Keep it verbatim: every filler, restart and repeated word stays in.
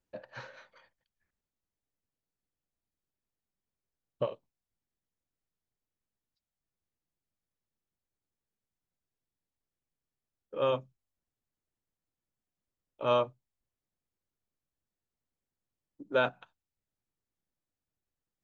اه. اه. اه. لا.